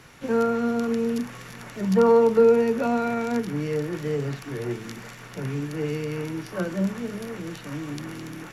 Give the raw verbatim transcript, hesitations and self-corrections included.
Um, though Beauregard will disgrace, for he waits sudden